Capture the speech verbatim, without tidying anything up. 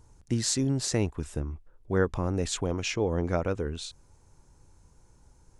These soon sank with them, whereupon they swam ashore and got others.